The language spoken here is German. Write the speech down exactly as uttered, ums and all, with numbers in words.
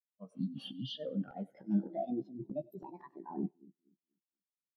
aus Schiffe und Eiskammern oder Ähnlichem lässt sich eine Ratte bauen.